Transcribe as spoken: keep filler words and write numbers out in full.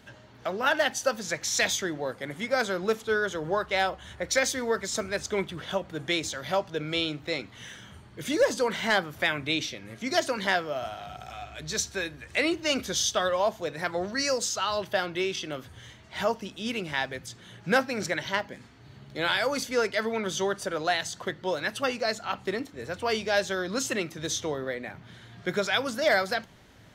a lot of that stuff is accessory work, and if you guys are lifters or work out, accessory work is something that's going to help the base or help the main thing. If you guys don't have a foundation, if you guys don't have a, just a, anything to start off with, and have a real solid foundation of healthy eating habits, nothing's going to happen. You know, I always feel like everyone resorts to the last quick bullet, and that's why you guys opted into this. That's why you guys are listening to this story right now. Because I was there. I was at